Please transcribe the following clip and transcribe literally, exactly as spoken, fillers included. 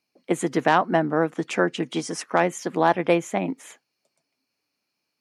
is a devout member of The Church of Jesus Christ of Latter-day Saints.